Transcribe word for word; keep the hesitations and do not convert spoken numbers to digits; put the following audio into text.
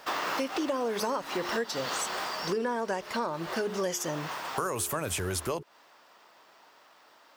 fifty dollars off your purchase. Blue Nile dot com, code LISTEN. Burroughs Furniture is built